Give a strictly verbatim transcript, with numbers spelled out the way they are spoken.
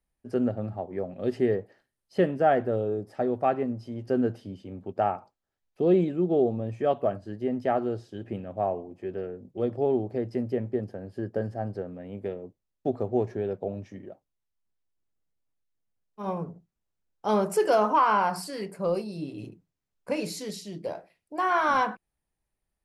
真的很好用，而且现在的柴油发电机真的体型不大，所以如果我们需要短时间加热食品的话，我觉得微波炉可以渐渐变成是登山者们一个不可或缺的工具了。嗯嗯，这个的话是可以可以试试的。那